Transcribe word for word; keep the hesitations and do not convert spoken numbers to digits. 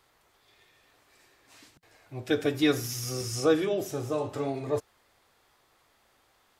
Вот это дед завелся, завтра он рас...